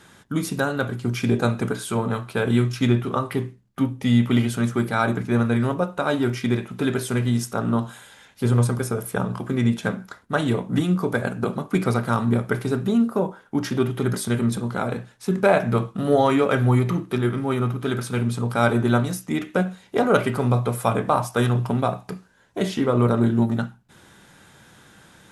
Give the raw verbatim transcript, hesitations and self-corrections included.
Lui si danna perché uccide tante persone, ok? E uccide tu- anche tutti quelli che sono i suoi cari perché deve andare in una battaglia e uccidere tutte le persone che gli stanno, che sono sempre state a fianco. Quindi dice, ma io vinco, perdo, ma qui cosa cambia? Perché se vinco uccido tutte le persone che mi sono care, se perdo muoio e muoio tutte le- muoiono tutte le persone che mi sono care della mia stirpe, e allora che combatto a fare? Basta, io non combatto. E Shiva allora lo illumina.